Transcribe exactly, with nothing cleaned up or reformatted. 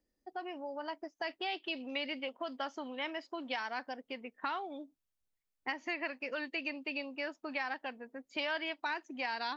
तो कभी वो वाला किस्सा क्या है कि मेरी देखो दस उंगलियां, मैं इसको ग्यारह करके दिखाऊं? ऐसे करके उल्टी गिनती गिन के उसको ग्यारह कर देते, छह और ये पांच, ग्यारह।